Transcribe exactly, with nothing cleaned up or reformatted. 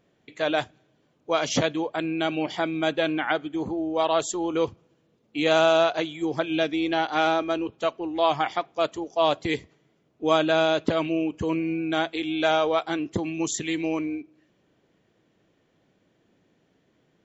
له وأشهد أن محمدًا عبده ورسوله يا أيها الذين آمنوا اتقوا الله حق تقاته ولا تموتن إلا وأنتم مسلمون